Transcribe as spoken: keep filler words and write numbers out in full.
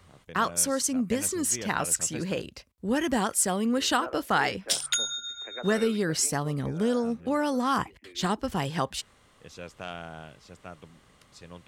Outsourcing business tasks you hate? What about selling with Shopify? Whether you're selling a little or a lot, Shopify helps.